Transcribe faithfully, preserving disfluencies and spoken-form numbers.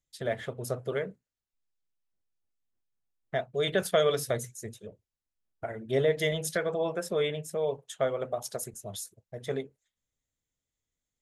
ছিল একশো পঁচাত্তরের, হ্যাঁ ওইটা ছয় বলে ছয় সিক্সে ছিল। আর গেলের যে ইনিংসটার কথা বলতেছে ওই ইনিংসও ছয় বলে পাঁচটা সিক্স মারছিল। অ্যাকচুয়ালি